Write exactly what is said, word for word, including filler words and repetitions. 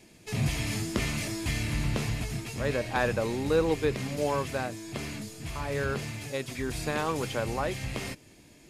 Right, that added a little bit more of that higher edgier sound, which I like.